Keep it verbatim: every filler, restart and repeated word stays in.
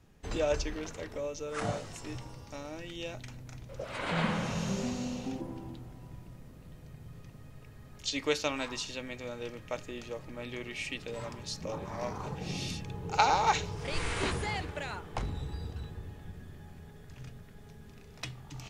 Mi piace questa cosa, ragazzi. Aia. Sì, questa non è decisamente una delle mie parti di gioco meglio riuscite della mia storia. No? Ah!